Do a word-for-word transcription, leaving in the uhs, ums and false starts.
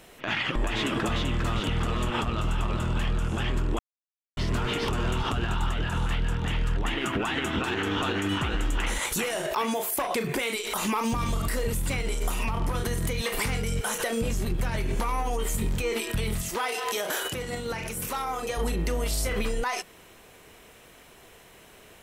Yeah, I'm a fucking bandit. Uh, my mama couldn't stand it. Uh, my brothers, they left-handed. Uh, that means we got it wrong. If we get it, it's right. Yeah, feeling like it's long. Yeah, we do it every night.